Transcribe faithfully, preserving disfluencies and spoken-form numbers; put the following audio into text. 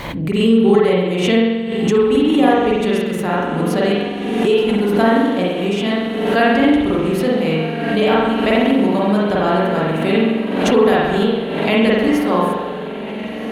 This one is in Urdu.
گرین گولڈ اینیمیشن جو پی وی آر پکچرز کے ساتھ منسلک ایک ہندوستانی اینیمیشن کنٹینٹ پروڈیوسر ہے، نے اپنی پہلی مکمل طوالت والی فلم چھوٹا Bhim and the crust of